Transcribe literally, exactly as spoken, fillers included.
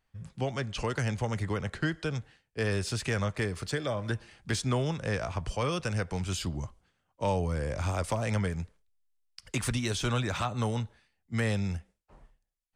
hvor man trykker hen, for man kan gå ind og købe den, øh, så skal jeg nok øh, fortælle dig om det. Hvis nogen øh, har prøvet den her bumsesuger, og øh, har erfaringer med den, ikke fordi jeg synderligt har nogen, men